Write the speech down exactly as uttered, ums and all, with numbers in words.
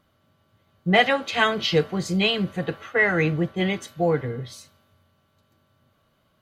Meadow Township was named for the prairie within its borders.